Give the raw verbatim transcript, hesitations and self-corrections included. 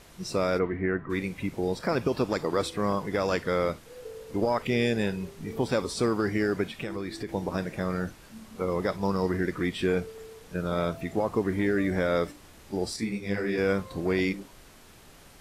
inside over here, greeting people. It's kind of built up like a restaurant. We got like a, you walk in and you're supposed to have a server here, but you can't really stick one behind the counter. So I got Mona over here to greet you. And uh, if you walk over here, you have a little seating area to wait.